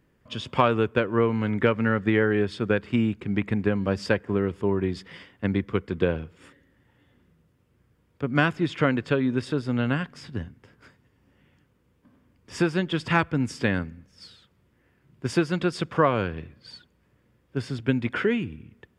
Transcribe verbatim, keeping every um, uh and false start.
Just Pilate, that Roman governor of the area, so that he can be condemned by secular authorities and be put to death. But Matthew's trying to tell you this isn't an accident. This isn't just happenstance. This isn't a surprise. This has been decreed.